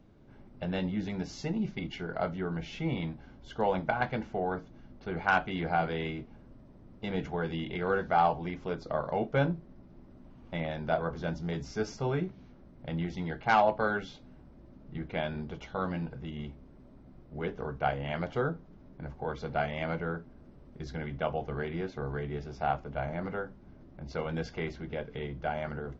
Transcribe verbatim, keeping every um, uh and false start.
And then using the Cine feature of your machine, scrolling back and forth till you're happy you have a image where the aortic valve leaflets are open, and that represents mid-systole. And using your calipers, you can determine the width or diameter. And of course, a diameter is going to be double the radius, or a radius is half the diameter. And so in this case, we get a diameter of